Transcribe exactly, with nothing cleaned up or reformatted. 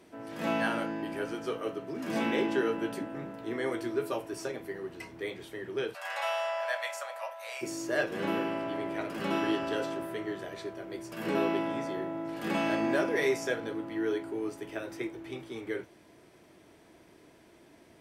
Now, because it's a, of the bluesy nature of the two, you may want to lift off the second finger, which is a dangerous finger to lift. And that makes something called A seven, where you can kind of readjust your fingers, actually, if that makes it feel a little bit easier. Another A seven that would be really cool is to kind of take the pinky and go to